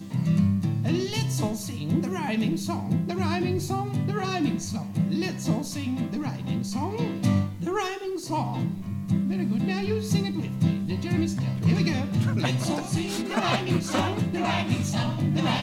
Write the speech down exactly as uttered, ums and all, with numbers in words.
Let's all sing the rhyming song, the rhyming song, the rhyming song. Let's all sing the rhyming song, the rhyming song. Very good. Now you sing it with me, the Jeremy Snell. Here we go. Let's all sing the rhyming song, the rhyming song, the rhyming song.